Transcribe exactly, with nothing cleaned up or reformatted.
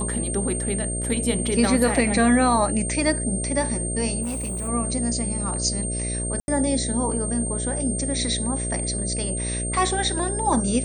肯定都会推的推荐这道菜。这个粉蒸肉，你推的你推的很对，因为粉蒸肉真的是很好吃。我记得那时候我有问过说，哎，你这个是什么粉什么之类的？他说什么糯米